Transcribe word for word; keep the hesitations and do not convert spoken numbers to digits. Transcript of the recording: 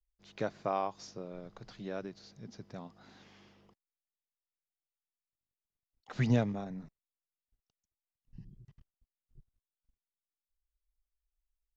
Kika Farce, euh, Cotriade, et, tout- et cetera. Queen Man.